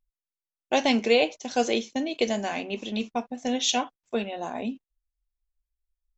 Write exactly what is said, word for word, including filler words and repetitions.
Roedd e'n grêt achos aethon ni gyda nain i brynu popeth yn y siop, fwy neu lai.